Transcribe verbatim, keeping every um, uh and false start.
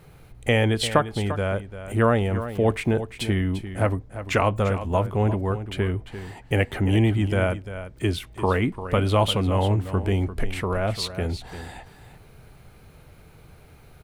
And it struck, and it me, struck that me that here I am, here I am fortunate, fortunate to, to have a have job that I love going to work to, to in a community, in a community that, that is great, is great but is also but is known, also known for being, for being picturesque, picturesque and, and